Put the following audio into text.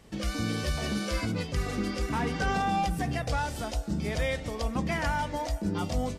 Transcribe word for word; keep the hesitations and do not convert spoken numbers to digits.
Ay, no sé qué pasa, que de todo nos quejamos.